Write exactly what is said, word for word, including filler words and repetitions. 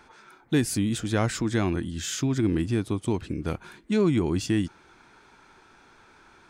类似于艺术家书这样的以书这个媒介做作品的，又有一些